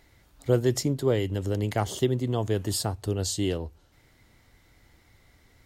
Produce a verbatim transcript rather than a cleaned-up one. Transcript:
Ryddet ti'n dweud na fydden ni'n gallu mynd i nofio dydd Sadwrn a Sul.